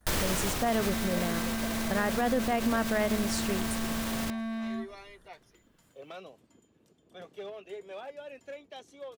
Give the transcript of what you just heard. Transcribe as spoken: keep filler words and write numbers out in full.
Things is better with me now, but I'd rather beg my bread in the streets. Hermano, pero qué onda, me va a llevar en treinta sí o